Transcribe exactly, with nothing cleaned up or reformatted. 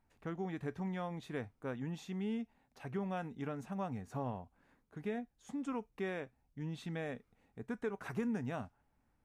결국 이제 대통령실에 그러니까 윤심이 작용한 이런 상황에서 그게 순조롭게 윤심의 뜻대로 가겠느냐.